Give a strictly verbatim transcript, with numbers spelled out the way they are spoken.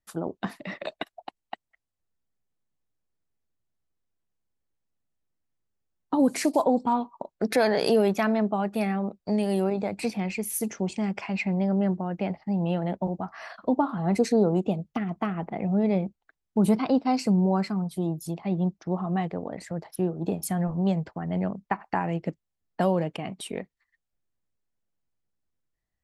死了我。哦，我吃过欧包，这里有一家面包店，然后那个有一点，之前是私厨，现在开成那个面包店，它里面有那个欧包，欧包好像就是有一点大大的，然后有点，我觉得它一开始摸上去，以及它已经煮好卖给我的时候，它就有一点像那种面团的那种大大的一个豆的感觉。